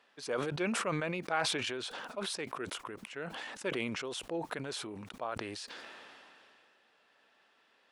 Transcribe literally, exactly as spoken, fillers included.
It is evident from many passages of sacred scripture that angels spoke in assumed bodies.